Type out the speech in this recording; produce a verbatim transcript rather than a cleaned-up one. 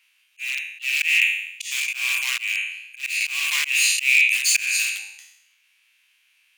and to California, and California state accessible.